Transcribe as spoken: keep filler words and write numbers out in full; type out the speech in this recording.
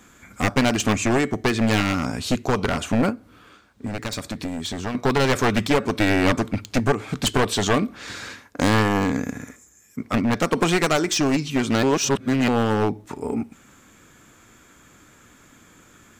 απέναντι στον Χιούι που παίζει μια χ κόντρα, ας πούμε, ειδικά σε αυτή τη σεζόν, κόντρα διαφορετική από, τη, από την της πρώτη σεζόν. Ε, μετά το πώς έχει καταλήξει ο ίδιος να είναι ο, ο,